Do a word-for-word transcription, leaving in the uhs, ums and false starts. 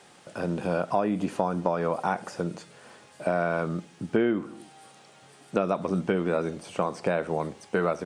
and her "Are you defined by your accent?" Um, boo. No, that wasn't boo as in to try and scare everyone. It's boo as in